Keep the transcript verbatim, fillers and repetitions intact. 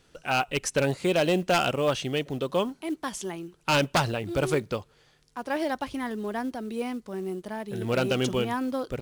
A extranjeralenta arroba gmail punto com. En Passline. Ah, en Passline, mm. perfecto. A través de la página del Morán también pueden entrar y el Morán también pueden.